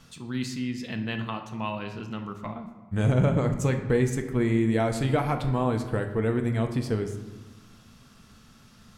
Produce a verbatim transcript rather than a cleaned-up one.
It's Reese's and then hot tamales is number five. No, it's like basically the so you got hot tamales correct, but everything else you said was